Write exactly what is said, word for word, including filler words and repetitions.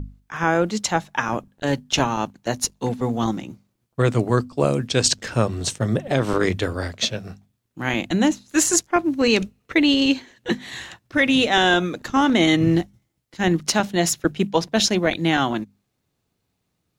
how to tough out a job that's overwhelming. Where the workload just comes from every direction. Right. And this this is probably a pretty, pretty um, common kind of toughness for people, especially right now. And